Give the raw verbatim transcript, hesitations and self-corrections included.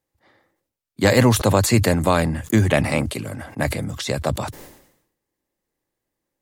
ja edustavat siten vain yhden henkilön näkemyksiä tapahtumista.